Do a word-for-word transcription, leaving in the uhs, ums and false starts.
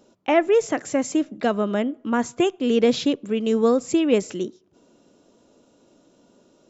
Every successive government must take leadership renewal seriously.